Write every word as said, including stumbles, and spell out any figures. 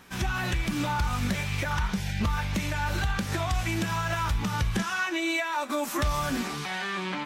Kalima Mecca, Martina la Corina, la Matania Gufron.